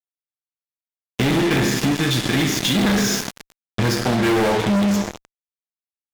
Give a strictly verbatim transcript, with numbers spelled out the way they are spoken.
Ele precisa de três dias? Respondeu o alquimista.